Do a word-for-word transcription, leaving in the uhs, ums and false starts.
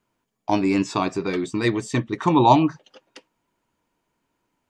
on the insides of those, and they would simply come along